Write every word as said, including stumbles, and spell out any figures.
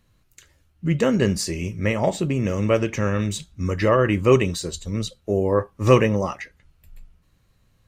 Redundancy may also be known by the terms majority voting systems or voting logic.